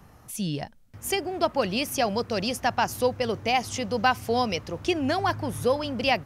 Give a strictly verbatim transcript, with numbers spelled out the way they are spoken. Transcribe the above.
Segundo a polícia, o motorista passou pelo teste do bafômetro, que não acusou embriaguez.